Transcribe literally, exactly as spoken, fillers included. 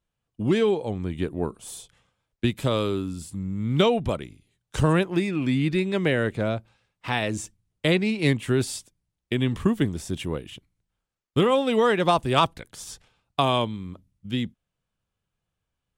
will only get worse because nobody currently leading America has any interest in improving the situation. They're only worried about the optics. Um, the